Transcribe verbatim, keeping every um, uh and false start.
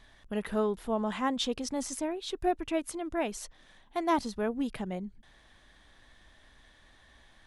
When a cold, formal handshake is necessary, she perpetrates an embrace, and that is where we come in.